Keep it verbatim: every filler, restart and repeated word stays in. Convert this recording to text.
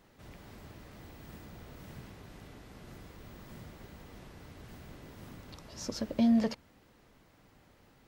Just sort of in the